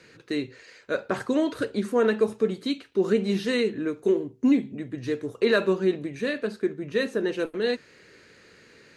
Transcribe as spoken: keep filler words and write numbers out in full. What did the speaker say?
Euh, par contre, il faut un accord politique pour rédiger le contenu du budget, pour élaborer le budget, parce que le budget, ça n'est jamais